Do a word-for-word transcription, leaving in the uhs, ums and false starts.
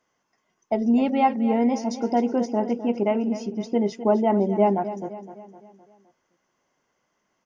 Erliebeak dioenez askotariko estrategiak erabili zituzten eskualdea mendean hartzen.